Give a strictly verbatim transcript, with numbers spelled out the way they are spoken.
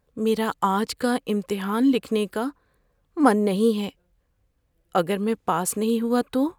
میرا آج کا امتحان لکھنے کا من نہیں ہے۔ اگر میں پاس نہیں ہوا تو؟